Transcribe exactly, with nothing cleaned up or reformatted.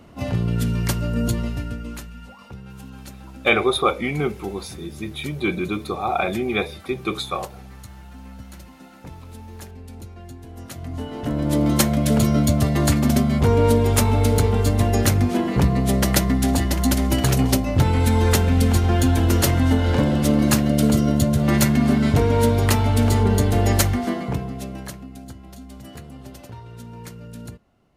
Elle reçoit une pour ses études de doctorat à l'université d'Oxford.